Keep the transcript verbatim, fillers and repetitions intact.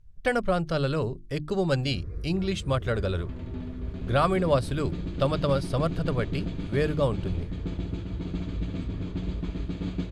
పట్టణ ప్రాంతాలలో ఎక్కువ మంది ఇంగ్లీష్ మాట్లాడగలరు, గ్రామీణవాసులు తమ తమ సమర్థత బట్టి వేరుగా ఉంటుంది.